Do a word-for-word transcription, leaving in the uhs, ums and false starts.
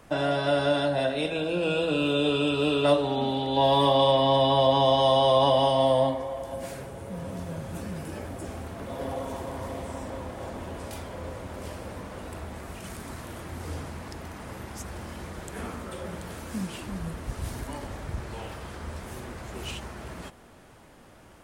إلا الله